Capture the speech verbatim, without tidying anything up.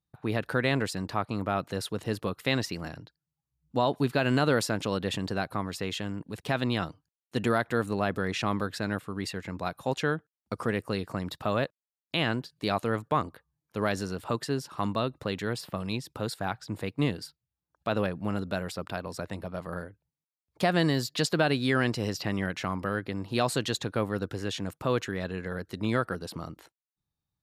We had Kurt Anderson talking about this with his book, Fantasyland. Well, we've got another essential addition to that conversation with Kevin Young, the director of the Library Schomburg Center for Research in Black Culture, a critically acclaimed poet, and the author of Bunk, The Rises of Hoaxes, Humbug, Plagiarists, Phonies, Post-Facts, and Fake News. By the way, one of the better subtitles I think I've ever heard. Kevin is just about a year into his tenure at Schomburg, and he also just took over the position of poetry editor at The New Yorker this month.